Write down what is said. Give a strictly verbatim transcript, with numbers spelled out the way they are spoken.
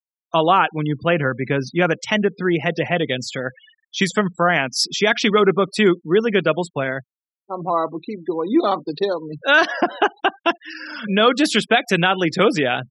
a lot when you played her because you have a ten to three head-to-head against her. She's from France. She actually wrote a book, too. Really good doubles player. I'm horrible. Keep going. You don't have to tell me. No disrespect to Natalie Tozia.